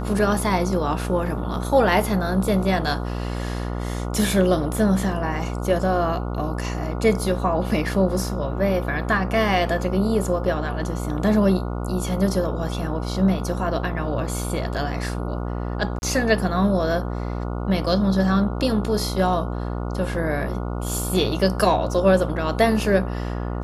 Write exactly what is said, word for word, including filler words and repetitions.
不知道下一句我要说什么了，后来才能渐渐的就是冷静下来，觉得 OK 这句话我没说无所谓，反正大概的这个意思我表达了就行。但是我以前就觉得我天，我必须每句话都按照我写的来说啊，甚至可能我的美国同学他们并不需要就是写一个稿子或者怎么着，但是